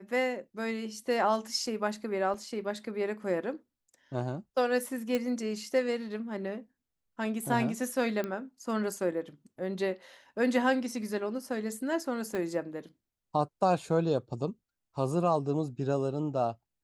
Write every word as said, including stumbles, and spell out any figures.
ve böyle, işte, altı şişeyi başka bir yere, altı şişeyi başka bir yere koyarım. Hı hı. Sonra siz gelince, işte, veririm, hani. Hangisi Hı hı. hangisi söylemem. Sonra söylerim. Önce önce hangisi güzel onu söylesinler, sonra söyleyeceğim derim. Hatta şöyle yapalım. Hazır aldığımız biraların da